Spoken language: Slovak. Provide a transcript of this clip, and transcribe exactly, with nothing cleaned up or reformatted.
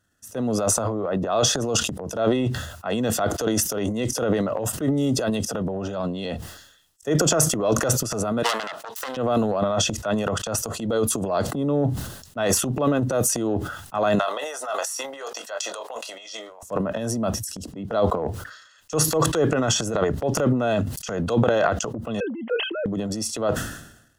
systému zasahujú aj ďalšie zložky potravy a iné faktory, z ktorých niektoré vieme ovplyvniť a niektoré bohužiaľ nie. V tejto časti Wellcastu sa zameriame na podceňovanú a na našich tanieroch často chýbajúcu vlákninu, na jej suplementáciu, ale aj na menej známe symbiotika či doplnky výživy vo forme enzymatických prípravkov. Čo z tohto je pre naše zdravie potrebné, čo je dobré a čo úplne zbytočné, budem zisťovať